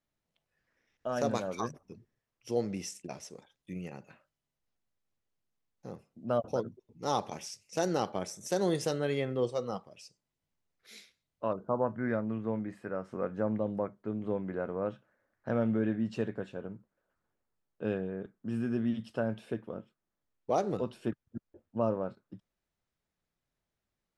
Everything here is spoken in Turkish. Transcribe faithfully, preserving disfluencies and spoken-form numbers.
Aynen Sabah abi. kalktın. Zombi istilası var dünyada. Tamam. Ne Konu, yaparım? ne yaparsın? Sen ne yaparsın? Sen o insanların yerinde olsan ne yaparsın? Abi sabah bir uyandım, zombi istilası var. Camdan baktığım zombiler var. Hemen böyle bir içeri kaçarım. Ee, bizde de bir iki tane tüfek var. Var O mı? tüfek var var.